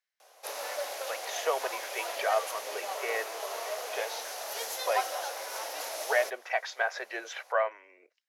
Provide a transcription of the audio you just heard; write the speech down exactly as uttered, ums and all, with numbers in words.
like so many fake jobs on LinkedIn, just like random text messages from